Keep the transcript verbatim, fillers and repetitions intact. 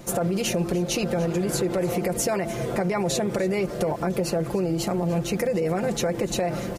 Stabilisce un principio nel giudizio di parificazione che abbiamo sempre detto, anche se alcuni diciamo non ci credevano, e cioè che c'è